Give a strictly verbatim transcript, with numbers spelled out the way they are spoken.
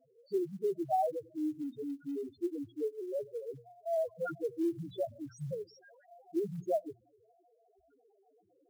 So if you go to the Bible, Ephesians, and you create a student scripture right there, uh, Ephesians chapter six. Ephesians chapter